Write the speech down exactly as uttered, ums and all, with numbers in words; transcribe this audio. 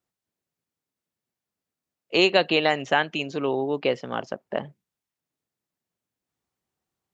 एक अकेला इंसान तीन सौ लोगों को कैसे मार सकता है?